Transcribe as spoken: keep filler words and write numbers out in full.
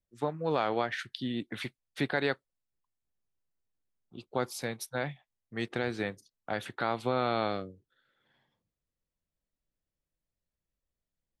Vamos lá, eu acho que fi- ficaria em quatrocentos, né? Mil e trezentos. Aí ficava.